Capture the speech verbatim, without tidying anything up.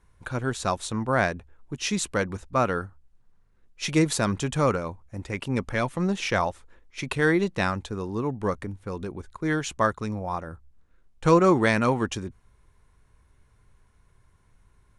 and cut herself some bread, which she spread with butter. She gave some to Toto, and taking a pail from the shelf, she carried it down to the little brook and filled it with clear, sparkling water. Toto ran over to the